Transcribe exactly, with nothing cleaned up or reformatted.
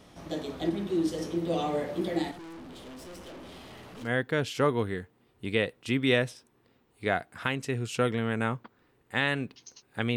that it introduces into our international system. America struggle here. You get G B S, you got Heinze who's struggling right now, and I mean